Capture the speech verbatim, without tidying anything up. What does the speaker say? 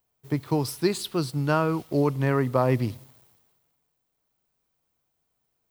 because this was no ordinary baby.